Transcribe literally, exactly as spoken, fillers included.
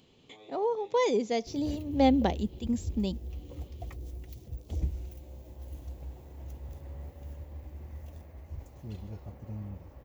Oh, what is actually meant by eating snake?